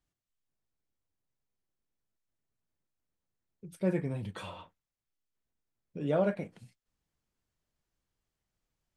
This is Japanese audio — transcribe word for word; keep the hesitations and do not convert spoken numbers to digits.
使いたくないのか。柔らかい。